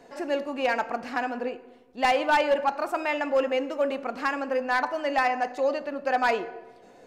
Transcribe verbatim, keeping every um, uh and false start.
നിൽക്കുകയാണ് പ്രധാനമന്ത്രി. ലൈവായി ഒരു പത്രസമ്മേളനം പോലും എന്തുകൊണ്ട് ഈ പ്രധാനമന്ത്രി നടത്തുന്നില്ല എന്ന ചോദ്യത്തിന് ഉത്തരമായി